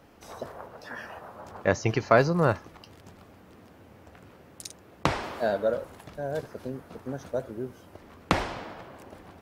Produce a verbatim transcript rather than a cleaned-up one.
É assim que faz ou não é? É, agora... Caraca, só tem, só tem mais quatro vivos.